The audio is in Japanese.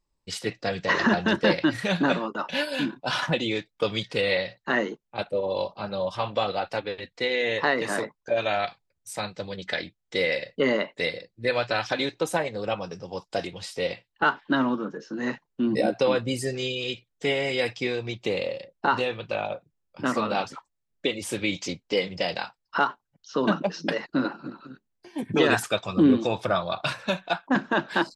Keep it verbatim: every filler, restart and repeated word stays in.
してったみたいな感じで、なるほど。うん。ハリウッド見て、はい。あと、あの、ハンバーガー食べて、で、はいはい。そっからサンタモニカ行って、ええ。で、で、またハリウッドサインの裏まで登ったりもして、あ、なるほどですね。うん、で、あうん、うん。とはディズニー行って、野球見て、あ、で、また、なるほど、そんな、なるほど。ベニスビーチ行って、みたいな。あ、そうなんですね。うん、うんうん。じゃあ、どうですか、この旅うん。行プランは。